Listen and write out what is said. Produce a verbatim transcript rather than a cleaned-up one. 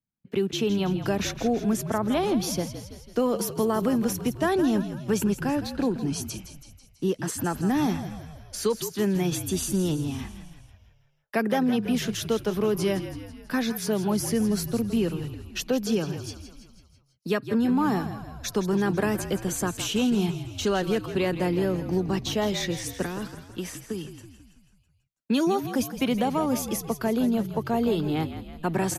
приучением к горшку мы справляемся, то с половым воспитанием возникают трудности. И основная — собственное стеснение. Когда мне пишут что-то вроде «кажется, мой сын мастурбирует, что делать?», я понимаю, чтобы набрать это сообщение, человек преодолел глубочайший страх и стыд. Неловкость передавалась из поколения в поколение, обрастая